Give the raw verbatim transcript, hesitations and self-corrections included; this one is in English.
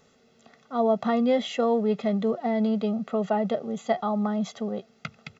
our pioneers show we can do anything provided we set our minds to IT